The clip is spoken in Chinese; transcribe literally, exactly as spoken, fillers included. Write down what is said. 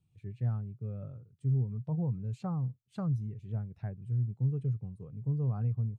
是这样一个，就是我们包括我们的上上级也是这样一个态度，就是你工作就是工作，你工作完了以后你